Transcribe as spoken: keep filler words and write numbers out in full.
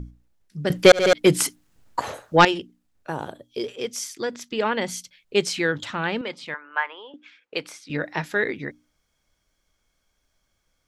but then it's quite, uh, it's, let's be honest, it's your time, it's your money, it's your effort, your